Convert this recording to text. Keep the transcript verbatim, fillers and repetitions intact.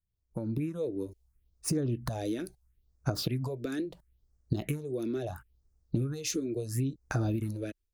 Omu bwire obwo, Cyril Taaya, Afrigo Band na Elly Wamala nibo beshongozi ababaire nibareeta